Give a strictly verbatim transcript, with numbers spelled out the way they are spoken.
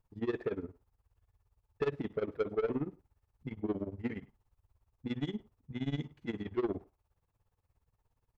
jiyeten tati palkagon ɗigowu giri ɗiɗi ɗi kedi dow